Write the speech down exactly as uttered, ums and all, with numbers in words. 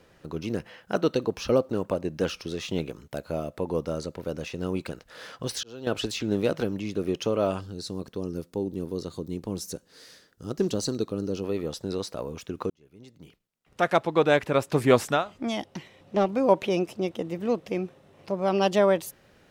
na godzinę, a do tego przelotne opady deszczu ze śniegiem. Taka pogoda zapowiada się na weekend. Ostrzeżenia przed silnym wiatrem dziś do wieczora są aktualne w południowo-zachodniej Polsce. A tymczasem do kalendarzowej wiosny zostało już tylko dziewięć dni. Taka pogoda jak teraz to wiosna? Nie, no było pięknie, kiedy w lutym to byłam na działeczce.